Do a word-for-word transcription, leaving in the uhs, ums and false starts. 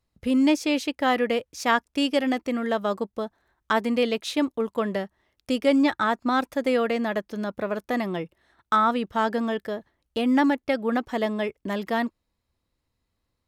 ഭിന്നശേഷിക്കാരുടെ ശാക്തീകരണത്തിനുള്ള വകുപ്പ് അതിന്റെ ലക്ഷ്യം ഉൾക്കൊണ്ട് തികഞ്ഞ ആത്മാർത്ഥതയോടെ നടത്തുന്ന പ്രവർത്തനങ്ങൾ ആ വിഭാഗങ്ങൾക്ക് എണ്ണമറ്റ ഗുണഫലങ്ങൾ നൽകാൻ